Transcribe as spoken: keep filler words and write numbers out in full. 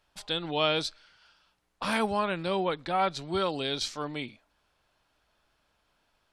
often was, I want to know what God's will is for me.